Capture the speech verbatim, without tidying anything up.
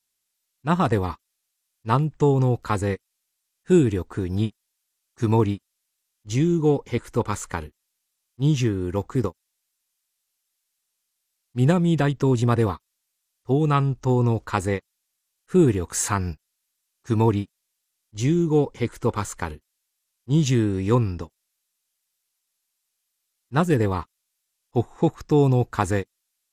那覇では、南東の風、風力に、曇り、じゅうごヘクトパスカル、にじゅうろくど。南大東島では、東南東の風、風力さん、曇り、じゅうごヘクトパスカル、にじゅうよんど。名瀬では、北北東の風、